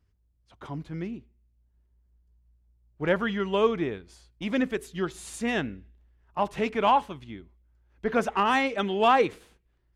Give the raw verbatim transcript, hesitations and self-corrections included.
So come to me. Whatever your load is, even if it's your sin, I'll take it off of you because I am life.